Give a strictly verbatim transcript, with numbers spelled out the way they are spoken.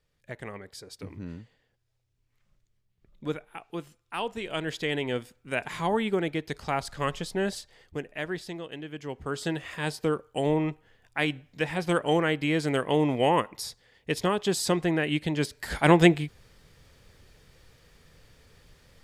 economic system. Mm-hmm. Without, without the understanding of that, how are you going to get to class consciousness when every single individual person has their own I that has their own ideas and their own wants? It's not just something that you can just, I don't think you